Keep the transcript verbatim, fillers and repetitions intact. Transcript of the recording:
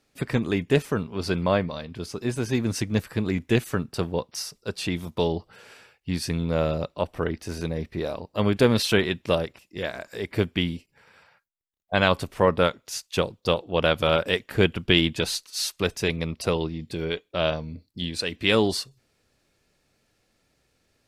significantly different was in my mind. Was, is this even significantly different to what's achievable using uh, operators in A P L? And we've demonstrated, like, yeah, it could be an outer product, jot dot whatever. It could be just splitting until you do it, um, use A P Ls.